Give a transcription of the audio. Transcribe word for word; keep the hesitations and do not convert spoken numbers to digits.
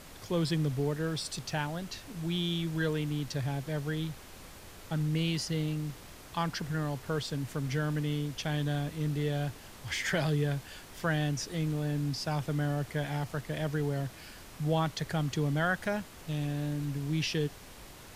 closing the borders to talent. We really need to have every amazing entrepreneurial person from Germany, China, India, Australia, France, England, South America, Africa, everywhere want to come to America, and we should